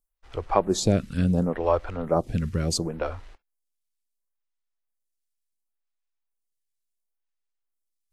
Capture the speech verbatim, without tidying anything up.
It'll publish that, and then it'll open it up in a browser window.